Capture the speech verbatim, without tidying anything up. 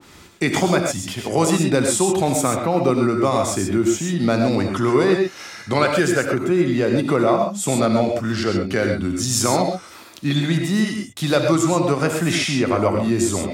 est traumatique. Rosine Delceau, trente-cinq ans, donne le bain à ses deux filles, Manon et Chloé. Dans la pièce d'à côté, il y a Nicolas, son amant plus jeune qu'elle de dix ans. Il lui dit qu'il a besoin de réfléchir à leur liaison.